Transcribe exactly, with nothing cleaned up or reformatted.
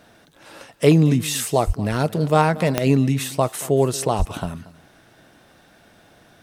Eén liefst vlak na het ontwaken en één liefst vlak voor het slapen gaan.